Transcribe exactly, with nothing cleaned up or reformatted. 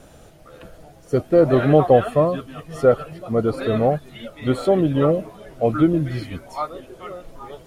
Cette aide augmente enfin, certes modestement, de cent millions en deux mille dix-huit.